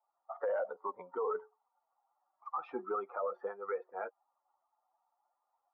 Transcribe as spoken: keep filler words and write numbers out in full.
affair that's looking good. I should really colour Sam the rest, Nat.